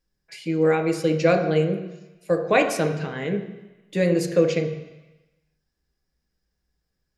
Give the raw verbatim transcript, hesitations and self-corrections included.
You were obviously juggling for quite some time doing this coaching